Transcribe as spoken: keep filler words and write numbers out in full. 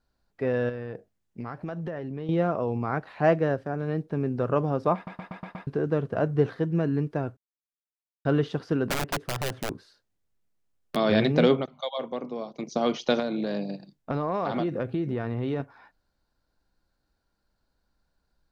آه، معاك مادة علمية او معاك حاجة فعلا انت متدربها صح، تقدر تأدي الخدمة اللي انت هتخلي الشخص اللي قدامك يدفع فيها فلوس. اه يعني انت لو فاهمني؟ ابنك كبر برضه هتنصحه يشتغل آه، انا اه عمل. اكيد اكيد يعني هي